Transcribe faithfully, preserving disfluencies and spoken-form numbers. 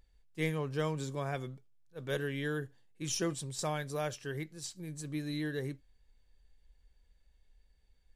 Daniel Jones is going to have a, a better year. He showed some signs last year. He, this needs to be the year that he